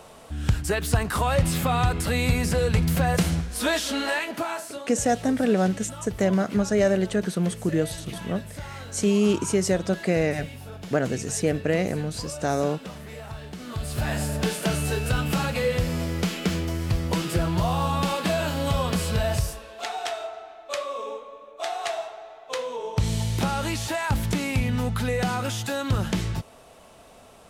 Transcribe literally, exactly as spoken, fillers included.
Selbst ein Kreuzfahrtriese liegt fest zwischen Engpass und... Que sea tan relevante este tema, más allá del hecho de que somos curiosos, ¿no? Sí, sí es cierto que, bueno, desde siempre hemos estado...